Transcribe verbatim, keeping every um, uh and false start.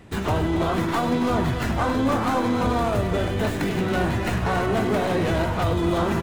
Allah Allah Allah Allah bertasbihlah alam raya Allah.